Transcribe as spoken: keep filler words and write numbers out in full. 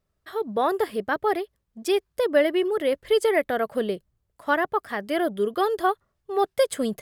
ସପ୍ତାହ ବନ୍ଦ ହେବା ପରେ ଯେତେବେଳେ ବି ମୁଁ ରେଫ୍ରିଜରେଟର ଖୋଲେ, ଖରାପ ଖାଦ୍ୟର ଦୁର୍ଗନ୍ଧ ମୋତେ ଛୁଇଁଥାଏ।